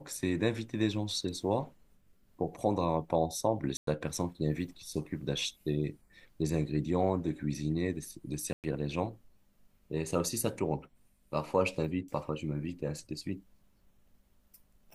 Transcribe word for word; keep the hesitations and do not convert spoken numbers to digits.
c'est d'inviter des gens chez soi pour prendre un repas ensemble. Et c'est la personne qui invite qui s'occupe d'acheter les ingrédients, de cuisiner, de, de servir les gens. Et ça aussi, ça tourne. Parfois, je t'invite, parfois, tu m'invites, et ainsi de suite.